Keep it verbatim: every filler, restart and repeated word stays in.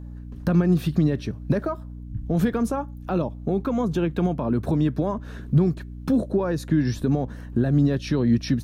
ta magnifique miniature. D'accord ? On fait comme ça ? Alors, on commence directement par le premier point. Donc, pourquoi est-ce que justement la miniature YouTube